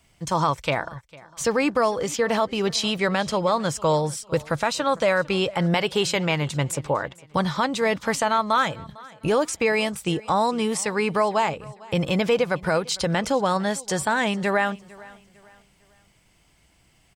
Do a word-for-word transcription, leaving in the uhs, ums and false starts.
mental health care. Cerebral is here to help you achieve your mental wellness goals with professional therapy and medication management support. one hundred percent online. You'll experience the all-new Cerebral Way, an innovative approach to mental wellness designed around